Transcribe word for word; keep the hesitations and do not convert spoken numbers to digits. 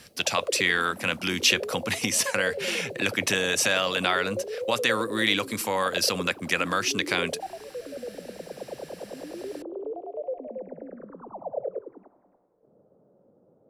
the top tier kind of blue chip companies that are looking to sell in Ireland. What they're really looking for is someone that can get a merchant account.